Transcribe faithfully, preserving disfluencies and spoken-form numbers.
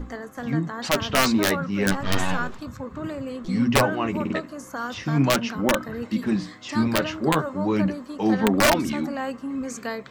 You touched on the idea that you don't want to get too much work because too much work would overwhelm you.